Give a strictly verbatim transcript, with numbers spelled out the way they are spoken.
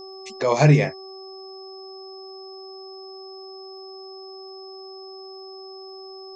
جوهري يعني.